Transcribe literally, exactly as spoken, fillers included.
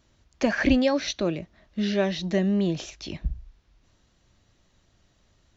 ты охренел что ли жажда мести